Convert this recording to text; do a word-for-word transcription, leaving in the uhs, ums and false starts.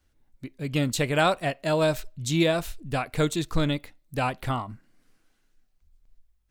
Again, check it out at l f g f dot coaches clinic dot com.